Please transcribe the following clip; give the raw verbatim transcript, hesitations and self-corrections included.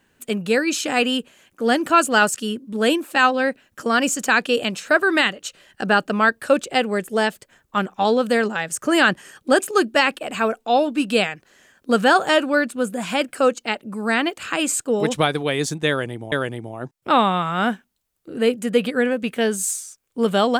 and Gary Scheide, Glenn Kozlowski, Blaine Fowler, Kalani Sitake, and Trevor Maddich about the mark Coach Edwards left on all of their lives. Cleon, let's look back at how it all began. LaVell Edwards was the head coach at Granite High School. Which, by the way, isn't there anymore. There anymore. Aw. They, did they get rid of it because LaVell left?